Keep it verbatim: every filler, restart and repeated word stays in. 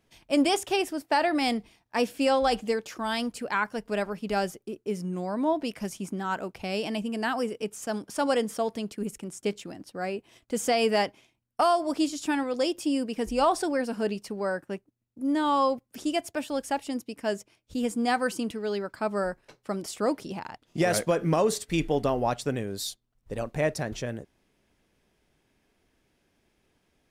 In this case with Fetterman, I feel like they're trying to act like whatever he does is normal because he's not okay. And I think in that way, it's some somewhat insulting to his constituents, right? To say that, oh, well, he's just trying to relate to you because he also wears a hoodie to work. Like, no, he gets special exceptions because he has never seemed to really recover from the stroke he had. Yes, right. But most people don't watch the news. They don't pay attention.